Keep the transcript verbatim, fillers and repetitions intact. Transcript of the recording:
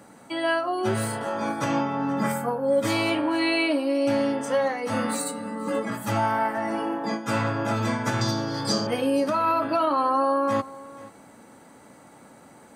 Pillows, folded wings I used to fly, they've all gone.